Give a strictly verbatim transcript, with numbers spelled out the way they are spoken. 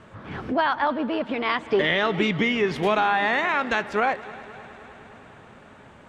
Well, L B B if you're nasty. L B B is what I am, that's right.